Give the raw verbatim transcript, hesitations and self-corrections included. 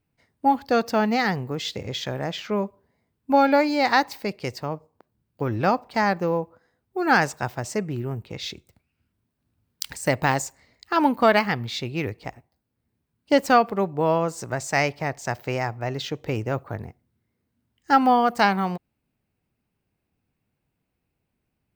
محتاطانه انگشت اشارش رو بالای عطف کتاب قلاب کرد و اونو از قفسه بیرون کشید. سپس همون کار همیشگی رو کرد. کتاب رو باز و سعی کرد صفحه اولش رو پیدا کنه. اما تنها